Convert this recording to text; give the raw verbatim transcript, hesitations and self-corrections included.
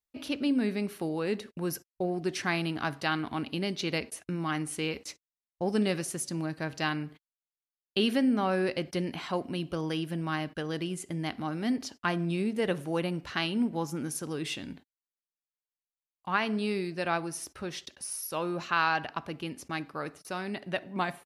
What kept me moving forward was all the training I've done on energetics, mindset, all the nervous system work I've done. Even though it didn't help me believe in my abilities in that moment, I knew that avoiding pain wasn't the solution. I knew that I was pushed so hard up against my growth zone that my